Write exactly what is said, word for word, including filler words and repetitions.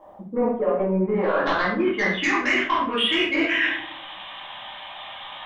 qui organisait euh, la manif, bien sûr, mais il faut embaucher des